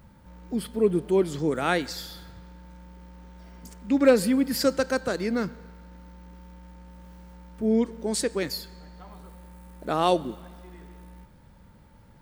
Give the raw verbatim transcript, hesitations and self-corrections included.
os produtores rurais do Brasil e de Santa Catarina, por consequência. Era algo